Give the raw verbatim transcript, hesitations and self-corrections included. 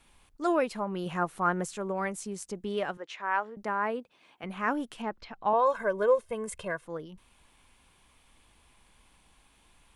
Lori told me how fond Mister Lawrence used to be of the child who died and how he kept all her little things carefully.